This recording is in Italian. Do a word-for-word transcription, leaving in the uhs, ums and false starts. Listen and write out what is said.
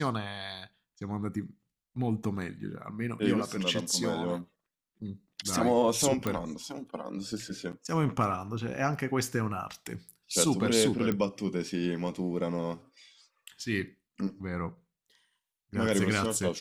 siamo andati molto meglio, cioè, almeno io ho la percezione. Mm, dai, stiamo, stiamo imparando, stiamo imparando, sì, sì, sì. Stiamo imparando, cioè, e anche questa è un'arte. Certo, super, pure, super. Pure le battute si maturano. Sì, mm. vero. Grazie, grazie.